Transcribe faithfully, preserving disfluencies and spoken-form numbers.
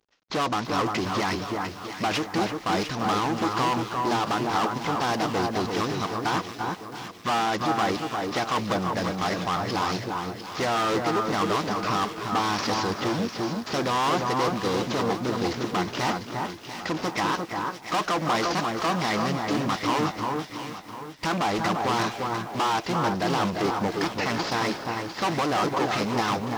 cho bản thảo truyện dài. Bà rất tiếc phải thông báo với con là bản thảo của chúng ta đã bị từ chối hợp tác. Và như vậy, cha con mình đành phải hoãn lại. Chờ cái lúc nào đó thích hợp, bà sẽ sửa chúng, sau đó sẽ đem gửi cho một đơn vị xuất bản khác. Không có cả, có công mài sắt, có ngày nên chỉ mà thôi. Tháng bảy đã qua, bà thấy mình đã làm việc một cách hăng say, không bỏ lỡ cuộc hẹn nào,